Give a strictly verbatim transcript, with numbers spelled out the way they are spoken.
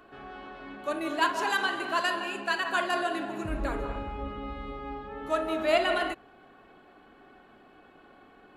కొన్ని లక్షల మంది కలల్ని తన కళ్ళల్లో నింపుకుని ఉంటాడు. కొన్ని వేల మంది